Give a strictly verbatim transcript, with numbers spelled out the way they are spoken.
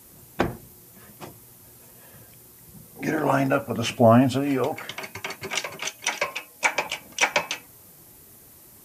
Get her lined up with the splines of the yoke.